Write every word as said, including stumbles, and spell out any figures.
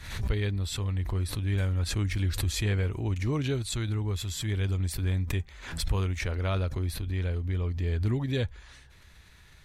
Pa jedno su oni koji studiraju na sveučilištu Sjever u Đurđevcu i drugo su svi redovni studenti s područja grada koji studiraju bilo gdje drugdje.